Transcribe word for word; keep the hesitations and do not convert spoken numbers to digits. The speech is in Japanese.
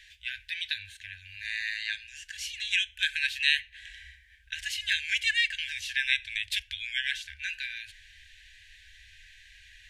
ってみたんですけれどもね、いや難しいね、色っぽい話ね。私には向いてないかもしれないとねちょっと思いました。なんか